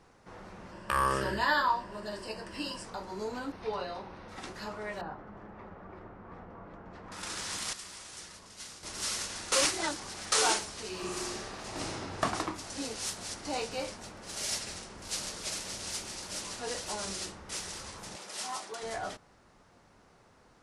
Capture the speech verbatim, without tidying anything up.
So now we're going to take a piece of aluminum foil and cover it up. Take it, put it on the top layer of